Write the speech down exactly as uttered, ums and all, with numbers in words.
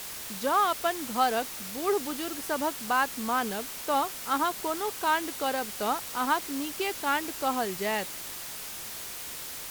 जँ अपन घरक बूढ़ बुजुर्गसभक बात मानब तँ अहाँ कोनो काण्ड करब तँ अहाँक नीके काण्ड कहल जायत।